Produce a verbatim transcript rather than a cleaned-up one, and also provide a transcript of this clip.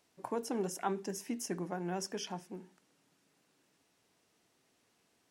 vor kurzem das Amt des Vizegouverneurs geschaffen.